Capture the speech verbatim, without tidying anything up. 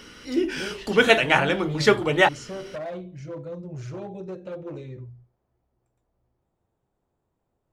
กูไม่เคยแต่งงานเลยมึงมึงเชื่อกูปะเนี่ย seu pai jogando um jogo de tabuleiro